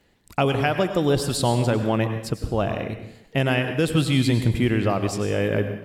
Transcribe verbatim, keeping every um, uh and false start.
I would have like the list of songs I wanted to play. And I this was using computers, obviously. I, I